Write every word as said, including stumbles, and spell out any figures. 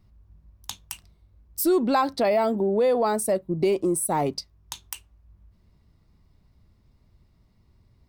Two black triangle wey one circle dey inside.